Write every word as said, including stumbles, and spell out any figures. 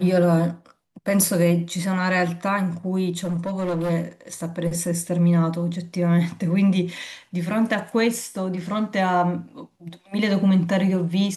Io lo- penso che ci sia una realtà in cui c'è un popolo che sta per essere sterminato oggettivamente, quindi di fronte a questo, di fronte a mille documentari che ho visto,